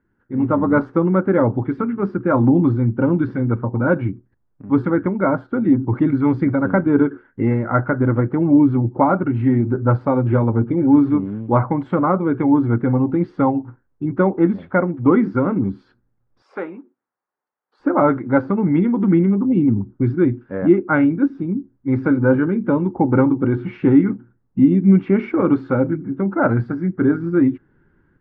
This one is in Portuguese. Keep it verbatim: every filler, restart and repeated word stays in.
e não estava gastando material. Porque só de você ter alunos entrando e saindo da faculdade, você vai ter um gasto ali, porque eles vão sentar na Sim. cadeira, é, a cadeira vai ter um uso, o quadro de, da sala de aula vai ter um uso, Sim. o ar-condicionado vai ter um uso, vai ter manutenção. Então, eles é. ficaram dois anos sem, sei lá, gastando o mínimo do mínimo do mínimo com isso daí. É. E ainda assim, mensalidade aumentando, cobrando o preço cheio, e não tinha choro, sabe? Então, cara, essas empresas aí